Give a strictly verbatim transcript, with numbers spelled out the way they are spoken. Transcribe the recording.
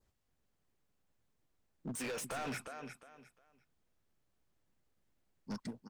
Desgastado?